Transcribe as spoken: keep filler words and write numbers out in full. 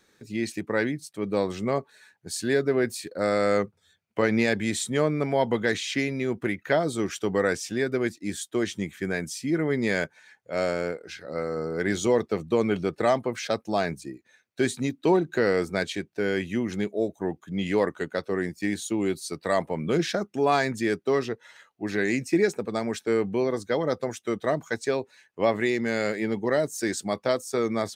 если правительство должно следовать э, по необъясненному обогащению приказу, чтобы расследовать источник финансирования э, э, резортов Дональда Трампа в Шотландии. То есть не только, значит, Южный округ Нью-Йорка, который интересуется Трампом, но и Шотландия тоже уже интересно, потому что был разговор о том, что Трамп хотел во время инаугурации смотаться на